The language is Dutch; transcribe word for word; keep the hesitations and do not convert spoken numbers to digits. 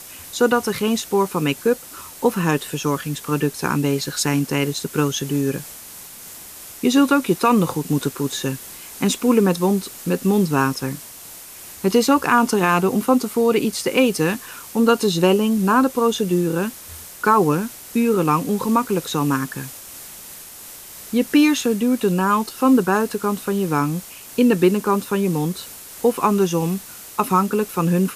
zodat er geen spoor van make-up of huidverzorgingsproducten aanwezig zijn tijdens de procedure. Je zult ook je tanden goed moeten poetsen en spoelen met, wond, met mondwater. Het is ook aan te raden om van tevoren iets te eten, omdat de zwelling na de procedure kauwen urenlang ongemakkelijk zal maken. Je piercer duwt de naald van de buitenkant van je wang in de binnenkant van je mond of andersom, afhankelijk van hun